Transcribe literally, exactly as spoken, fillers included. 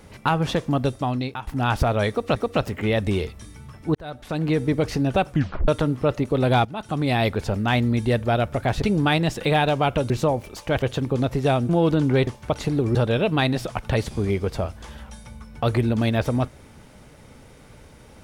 आवश्यक मद्दत पाउने आफ्नो आशा रहेको प्रतिक्रिया दिए। उता संघीय विपक्षी नेता रतनप्रतिको लगावमा कमी आएको छ। नाइन मिडियाद्वारा प्रकाशित माइनस एघारबाट रिजल्भ स्ट्याटिस्टिक्सको नतिजा अनुमोदन रेट पछिल्लो झरेर माइनस अट्ठाइस पुगेको छ। अघिल्लो महिनासम्म